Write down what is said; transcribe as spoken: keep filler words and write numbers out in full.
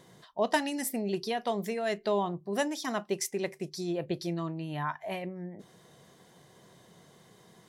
Όταν είναι στην ηλικία των δύο ετών που δεν έχει αναπτύξει τη λεκτική επικοινωνία, ε,